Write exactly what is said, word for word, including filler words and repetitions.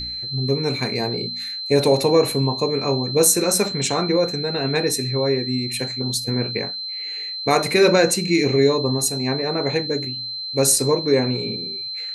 من ضمن الح... يعني هي تعتبر في المقام الأول، بس للأسف مش عندي وقت إن أنا أمارس الهواية دي بشكل مستمر يعني. بعد كده بقى تيجي الرياضة مثلا، يعني أنا بحب أجري، بس برضو يعني